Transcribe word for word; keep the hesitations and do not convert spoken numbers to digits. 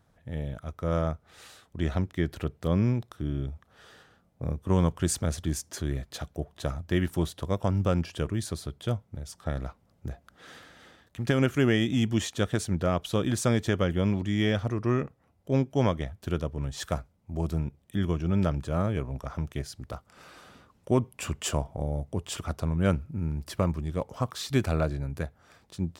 예, 아까 우리 함께 들었던 그 어, 그로운 업 크리스마스 리스트의 작곡자 데이비 포스터가 건반 주자로 있었었죠. 네, 스카일락. 네. 김태훈의 프리웨이 이 부 시작했습니다. 앞서 일상의 재발견, 우리의 하루를 꼼꼼하게 들여다보는 시간, 뭐든 읽어주는 남자 여러분과 함께했습니다. 꽃 좋죠. 어, 꽃을 갖다 놓으면 음, 집안 분위기가 확실히 달라지는데 진,